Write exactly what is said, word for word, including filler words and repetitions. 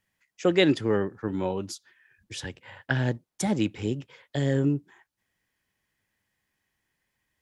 she'll get into her, her modes. She's like, uh, Daddy Pig, um,